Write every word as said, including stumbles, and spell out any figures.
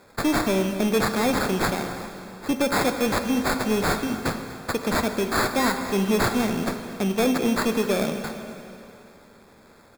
He came and disguised himself. He put shepherd's boots to his feet, took a shepherd's staff in his hand, and went into the world.